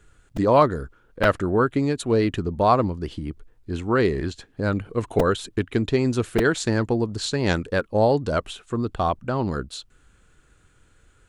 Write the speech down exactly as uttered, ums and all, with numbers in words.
The auger, after working its way to the bottom of the heap, is raised, and, of course, it contains a fair sample of the sand at all depths from the top downwards.